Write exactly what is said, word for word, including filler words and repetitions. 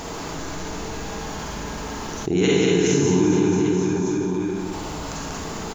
Я тебя целую.